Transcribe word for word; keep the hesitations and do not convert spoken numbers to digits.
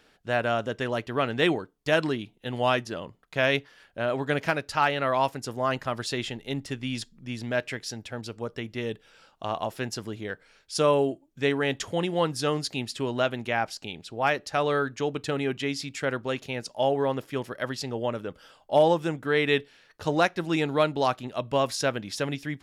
that uh, that they like to run, and they were deadly in wide zone. Okay, uh, we're going to kind of tie in our offensive line conversation into these these metrics in terms of what they did uh, offensively here. So they ran twenty-one zone schemes to eleven gap schemes. Wyatt Teller, Joel Bitonio, J C Treader, Blake Hance, all were on the field for every single one of them. All of them graded collectively in run blocking above seventy, seventy-three